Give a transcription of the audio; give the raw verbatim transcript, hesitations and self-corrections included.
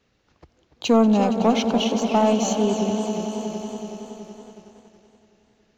Черная кошка, шестая серия.